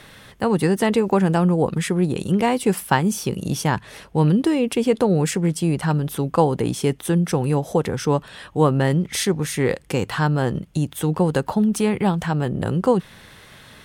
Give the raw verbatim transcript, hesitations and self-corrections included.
那我觉得在这个过程当中，我们是不是也应该去反省一下，我们对这些动物是不是给予他们足够的一些尊重，又或者说我们是不是给他们以足够的空间，让他们能够